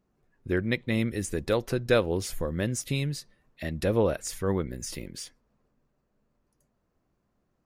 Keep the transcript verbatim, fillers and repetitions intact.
Their nickname is the Delta Devils for men's teams and Devillettes for women's teams.